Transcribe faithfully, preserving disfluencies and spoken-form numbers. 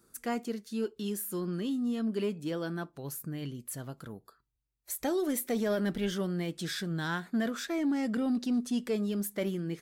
скатертью и с унынием глядела на постные лица вокруг. В столовой стояла напряженная тишина, нарушаемая громким тиканьем старинных